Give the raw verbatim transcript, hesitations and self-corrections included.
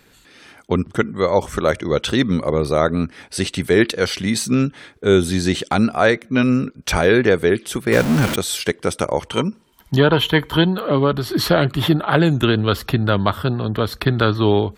Und könnten wir auch vielleicht übertrieben, aber sagen, sich die Welt erschließen, äh, sie sich aneignen, Teil der Welt zu werden? Hat das, steckt das da auch drin? Ja, das steckt drin, aber das ist ja eigentlich in allem drin, was Kinder machen und was Kinder so